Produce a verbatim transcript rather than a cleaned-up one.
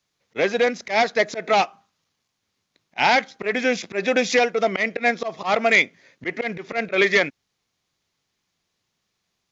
residence, caste, et cetera acts prejudicial to the maintenance of harmony between different religions.